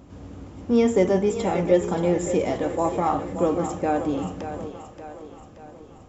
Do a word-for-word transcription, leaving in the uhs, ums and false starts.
Years later these challenges continue to sit at the forefront of global security.